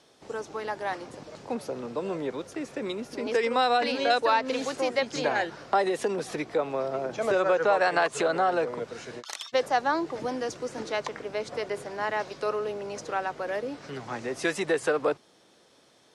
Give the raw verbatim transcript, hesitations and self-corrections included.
Cu război la graniță. Cum să nu? Domnul Miruță este ministru interimar al plin, cu atribuții de plin. Da. Haideți să nu stricăm uh, sărbătoarea națională. Cu... Veți avea un cuvânt de spus în ceea ce privește desemnarea viitorului ministru al apărării? Nu, haideți, e o zi de sărbătoare.